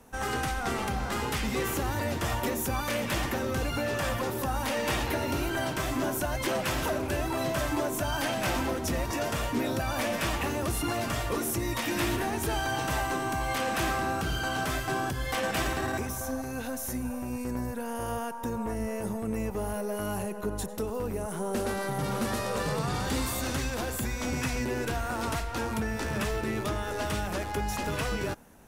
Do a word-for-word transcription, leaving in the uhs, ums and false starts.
ये सारे के सारे कलर बेवफा है, कहीं ना मजा जो हमें में मजा है, मुझे जो मिला है, है उसमें उसी की रजा। इस हसीन रात में होने वाला है कुछ तो यहाँ, इस हसीन रात में होने वाला है कुछ तो यहाँ।